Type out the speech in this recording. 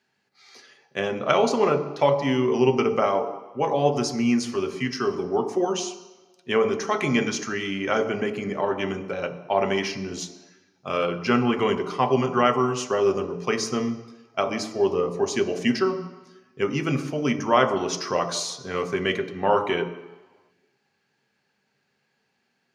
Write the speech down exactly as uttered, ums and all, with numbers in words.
And I also want to talk to you a little bit about what all of this means for the future of the workforce. You know, in the trucking industry, I've been making the argument that automation is uh, generally going to complement drivers rather than replace them, at least for the foreseeable future. You know, even fully driverless trucks, you know, if they make it to market,